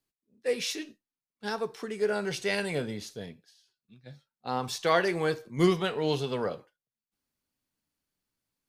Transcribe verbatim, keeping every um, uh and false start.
they should have a pretty good understanding of these things. Okay. Um, starting with movement rules of the road.